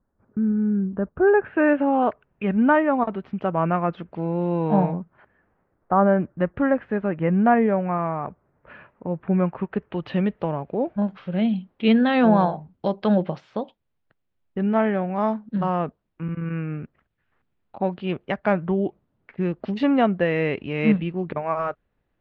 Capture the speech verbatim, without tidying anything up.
음, 넷플릭스에서 옛날 영화도 진짜 어, 많아가지고 나는 넷플릭스에서 옛날 영화 어, 보면 그렇게 또 재밌더라고. 어, 그래. 옛날 영화 어, 어떤 거 봤어? 옛날 영화? 응. 나, 음, 거기 약간 로, 그 구십 년대의 응. 미국 영화